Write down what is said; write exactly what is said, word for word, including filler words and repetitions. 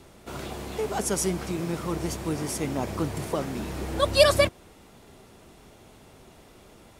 Te vas a sentir mejor después de cenar con tu familia. ¡No quiero ser...